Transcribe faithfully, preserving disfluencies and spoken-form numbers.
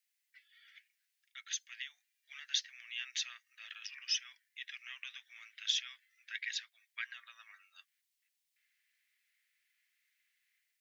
Expediu una testimoniança de resolució i torneu la documentació de què s'acompanya la demanda.